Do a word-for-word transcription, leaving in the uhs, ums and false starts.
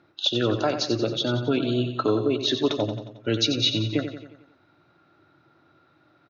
只有代词本身会依格位之不同而进行变化。